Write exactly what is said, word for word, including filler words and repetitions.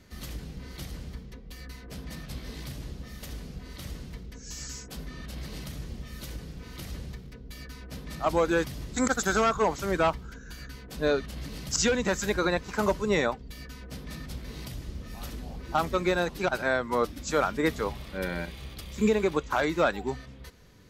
아, 뭐, 이제, 튕겨서 죄송할 건 없습니다. 예, 지연이 됐으니까 그냥 킥한 것 뿐이에요. 다음 경기에는 킥 안, 예, 뭐, 지연 안 되겠죠. 예. 튕기는 게 뭐 자의도 아니고.